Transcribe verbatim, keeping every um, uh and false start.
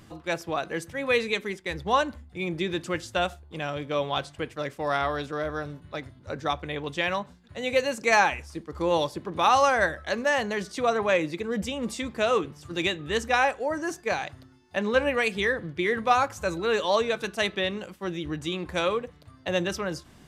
guess what? There's three ways to get free skins. One, you can do the Twitch stuff. You know, you go and watch Twitch for like four hours or whatever, and like a drop enable channel, and you get this guy. Super cool, super baller. And then there's two other ways. You can redeem two codes for to get this guy or this guy. And literally right here, Beard Box, that's literally all you have to type in for the redeem code. And then this one is